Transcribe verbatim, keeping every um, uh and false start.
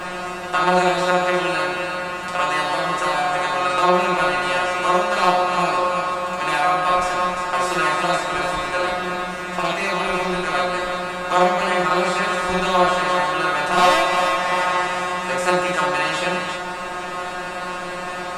আমাদের সাথে বললেন রাদিয়াল্লাহু তাআলা থেকে বললেন তাহলে মানে নিয়ে রক্কা হলো মানে আরাম পাচ্ছে আসলে ইখলাস করে ফুলতে লাগলেন ফাতিহা করে ফুলতে লাগলেন গরম পানি ভালো সে ফুল দেওয়া শেষ হলো ব্যথা দেখছেন কি কম্বিনেশন